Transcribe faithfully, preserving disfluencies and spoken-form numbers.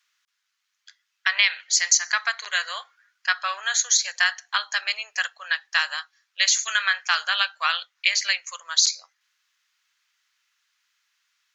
Anem, sense cap aturador, cap a una societat altament interconnectada, l'eix fonamental de la qual és la informació.